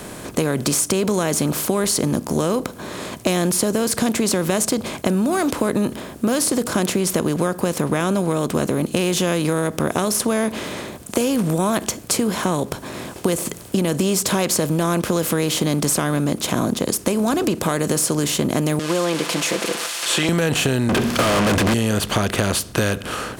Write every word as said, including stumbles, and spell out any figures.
They are a destabilizing force in the globe. And so those countries are vested. And more important, most of the countries that we work with around the world, whether in Asia, Europe, or elsewhere, they want to help with, you know, these types of non-proliferation and disarmament challenges. They want to be part of the solution, and they're willing to contribute. So you mentioned um, at the beginning of this podcast that